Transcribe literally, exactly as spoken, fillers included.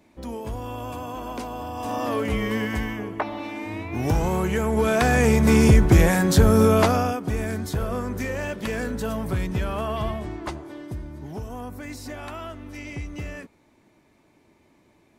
我愿为你变成鹤，变成蝶，变成飞鸟，我飞向你。